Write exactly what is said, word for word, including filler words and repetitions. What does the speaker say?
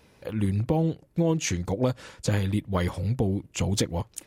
聯邦安全局咧就係列為恐怖組織。